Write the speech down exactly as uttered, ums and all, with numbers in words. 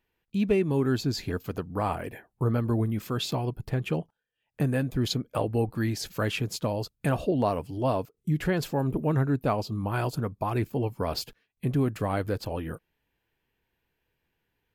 eBay Motors is here for the ride. Remember when you first saw the potential? And then through some elbow grease, fresh installs, and a whole lot of love, you transformed one hundred thousand miles and a body full of rust into a drive that's all your